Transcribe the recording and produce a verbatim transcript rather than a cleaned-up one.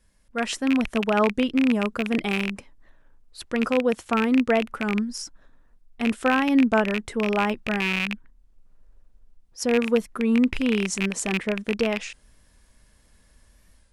Rush them with the well-beaten yolk of an egg, sprinkle with fine breadcrumbs, and fry in butter to a light brown. Serve with green peas in the center of the dish.